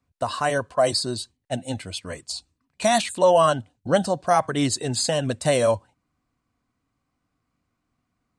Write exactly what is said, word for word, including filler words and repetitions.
the higher prices and interest rates. Cash flow on rental properties in San Mateo